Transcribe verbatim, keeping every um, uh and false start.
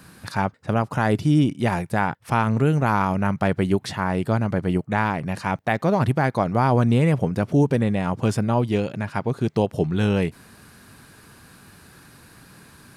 นะครับสำหรับใครที่อยากจะฟังเรื่องราวนำไปประยุกต์ใช้ก็นำไปประยุกต์ได้นะครับแต่ก็ต้องอธิบายก่อนว่าวันนี้เนี่ยผมจะพูดเป็นในแนว personal เยอะนะครับก็คือตัวผมเลย